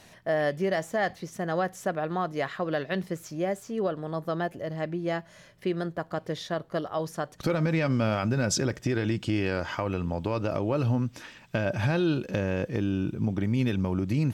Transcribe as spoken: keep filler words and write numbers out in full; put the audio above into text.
دراسات في السنوات السبع الماضية حول العنف السياسي والمنظمات الإرهابية في منطقة الشرق الأوسط. دكتورة مريم، عندنا أسئلة كتيرة ليكي حول الموضوع ده. أولهم، هل المجرمين المولودين